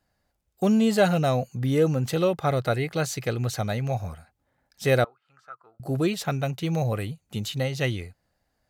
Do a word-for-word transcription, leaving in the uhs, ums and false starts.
उननि जाहोनाव, बियो मोनसेल' भारतारि क्लासिकेल मोसानाय महर, जेराव हिंसाखौ गुबै सानदांथि महरै दिन्थिनाय जायो।